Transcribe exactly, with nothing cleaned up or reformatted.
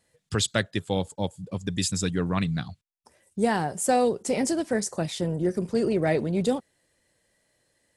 perspective of, of, of the business that you're running now? Yeah. So to answer the first question, you're completely right. When you don't